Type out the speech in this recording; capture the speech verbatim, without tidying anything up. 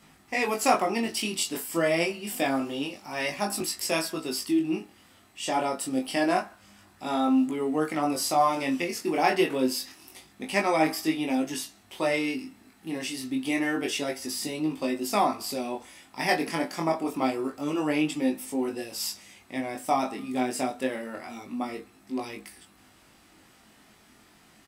Hey, what's up? I'm going to teach the fray. You found me. I had some success with a student. Shout out to McKenna. Um, we were working on the song, and basically what I did was, McKenna likes to, you know, just play, you know, she's a beginner, but she likes to sing and play the song. So I had to kind of come up with my own arrangement for this, and I thought that you guys out there uh, might like